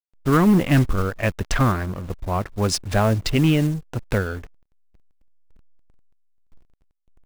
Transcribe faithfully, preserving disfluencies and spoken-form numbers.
The Roman emperor at the time of the plot was Valentinian the Third.